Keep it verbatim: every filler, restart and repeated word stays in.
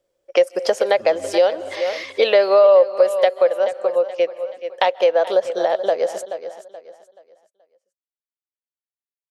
que escuchas una canción y luego pues te acuerdas como que a qué edad la, la, la habías